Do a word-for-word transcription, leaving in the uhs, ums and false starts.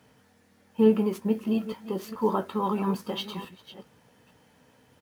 Hilgen ist Mitglied des Kuratoriums der Stiftung.